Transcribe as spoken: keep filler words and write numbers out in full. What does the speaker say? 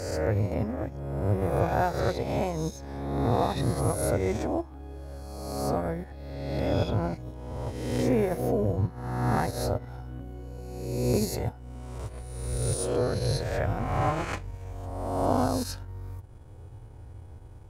schedule. So, yeah, clear form makes it easier. Storage seven files.